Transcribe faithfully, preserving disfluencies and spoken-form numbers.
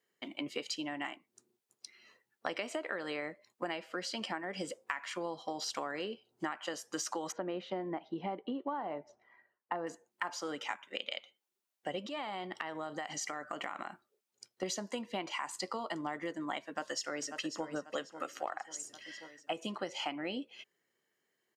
in fifteen oh nine. Like I said earlier, when I first encountered his actual whole story, not just the school summation that he had eight wives, I was absolutely captivated. But again, I love that historical drama. There's something fantastical and larger than life about the stories of people who have lived before us. I think with Henry,